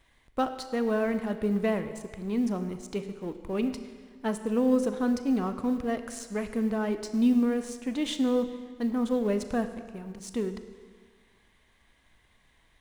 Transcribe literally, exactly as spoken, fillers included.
But there were and had been various opinions on this difficult point, as the laws of hunting are complex, recondite, numerous, traditional, and not always perfectly understood.